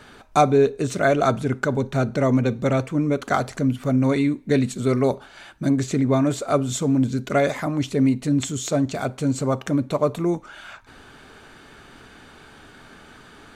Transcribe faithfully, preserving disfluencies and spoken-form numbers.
ኣብ እስራኤል ኣብ ዝርከብ ወታደራዊ መደበራት እውን መጥቃዕቲ ከም ዝፈነወ እዩ ገሊጹ ዘሎ መንግስቲ ሊባኖስ ኣብ ሰሙን ዝጥራይ ሓሙሽተ ሚእቲ ስሳን ሸዓተ ሰባት ከም ተቐትሉ